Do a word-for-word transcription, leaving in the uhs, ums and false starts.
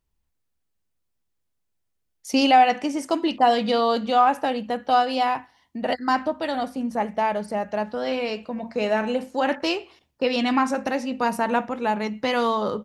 Sí, la verdad que sí es complicado. Yo, yo hasta ahorita todavía remato, pero no sin saltar. O sea, trato de como que darle fuerte, que viene más atrás y pasarla por la red, pero